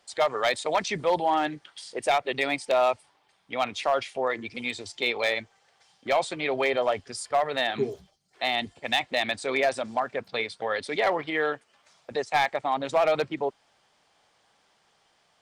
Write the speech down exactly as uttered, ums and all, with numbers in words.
Discover, right? So once you build one, it's out there doing stuff. You want to charge for it, you can use this gateway. You also need a way to like discover them cool. and connect them. And so he has a marketplace for it. So yeah, we're here at this hackathon. There's a lot of other people